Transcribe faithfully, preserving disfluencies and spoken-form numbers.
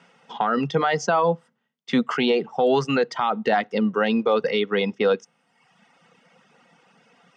harm to myself to create holes in the top deck and bring both Avery and Felix.